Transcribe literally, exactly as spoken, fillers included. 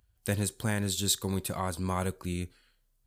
then his plan is just going to osmotically